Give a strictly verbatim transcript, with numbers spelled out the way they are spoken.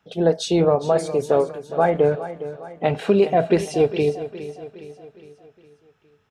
It will achieve a much result wider and fully appreciative